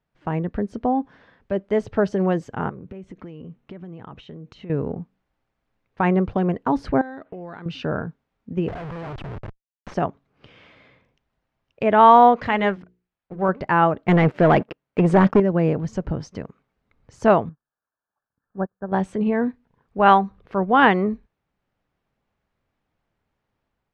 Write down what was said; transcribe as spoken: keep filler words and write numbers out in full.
find a principal. But this person was um, basically given the option to find employment elsewhere, or I'm sure the other alternative. So it all kind of worked out, and I feel like exactly the way it was supposed to. So what's the lesson here? Well, for one,